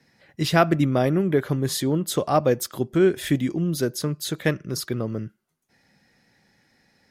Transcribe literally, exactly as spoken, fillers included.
Ich habe die Meinung der Kommission zur Arbeitsgruppe für die Umsetzung zur Kenntnis genommen.